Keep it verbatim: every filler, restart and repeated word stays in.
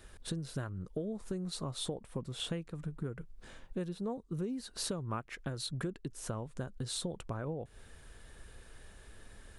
Since then all things are sought for the sake of the good. It is not these so much as good itself that is sought by all.